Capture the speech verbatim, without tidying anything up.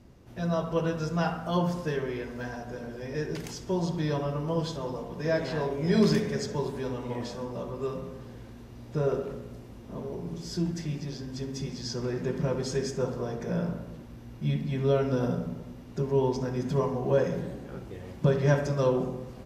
You know, but it is not of theory and math and everything. It, it's supposed to be on an emotional level. The actual yeah, yeah. music is supposed to be on an emotional yeah. level. The, the uh, Sue teaches and Jim teaches, so they, they probably say stuff like, uh, you, you learn the, the rules and then you throw them away. Okay. But you have to know